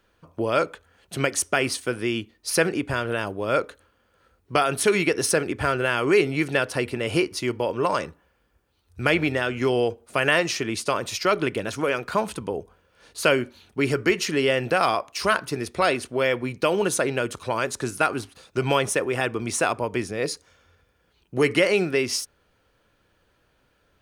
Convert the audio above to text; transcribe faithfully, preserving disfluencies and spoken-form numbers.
work to make space for the seventy pounds an hour work. But until you get the seventy pounds an hour in, you've now taken a hit to your bottom line. Maybe now you're financially starting to struggle again. That's really uncomfortable. So we habitually end up trapped in this place where we don't want to say no to clients, because that was the mindset we had when we set up our business. We're getting this